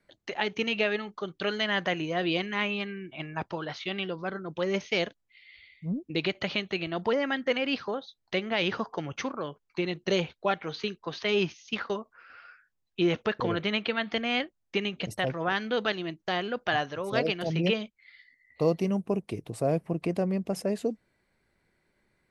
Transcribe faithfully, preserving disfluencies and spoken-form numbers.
tiene que haber un control de natalidad bien ahí en, en las poblaciones y los barrios. No puede ser de que esta gente que no puede mantener hijos tenga hijos como churros. Tienen tres, cuatro, cinco, seis hijos y después como Pero, no tienen que mantener, tienen que estar exacto. robando para alimentarlos, para droga, ¿Sabes que no sé también? qué. Todo tiene un porqué. ¿Tú sabes por qué también pasa eso?